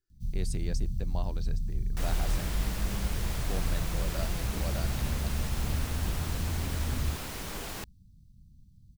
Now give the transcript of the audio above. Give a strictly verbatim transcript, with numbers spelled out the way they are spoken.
esiin ja sitten mahdollisesti vähän sen kommentoidaan ja tuodaan enemmän.